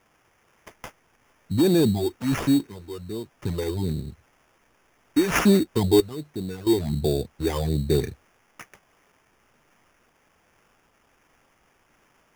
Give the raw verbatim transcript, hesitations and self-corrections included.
Gịnị bụ isi obodo Cameroon? Isi obodo Cameroon bụ Yaoundé.